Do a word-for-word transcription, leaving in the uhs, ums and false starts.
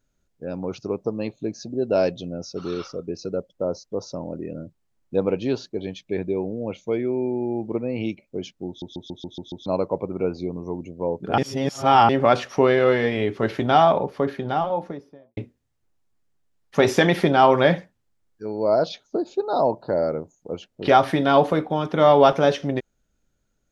É, mostrou também flexibilidade, né? Saber, saber se adaptar à situação ali, né? Lembra disso? Que a gente perdeu um, acho que foi o Bruno Henrique que foi expulso no final da Copa do Brasil, no jogo de volta. Ah, sim, sim, acho que foi, foi final, foi final ou foi semi? Foi semifinal, né? Eu acho que foi final, cara. Acho que, foi... que a final foi contra o Atlético Mineiro.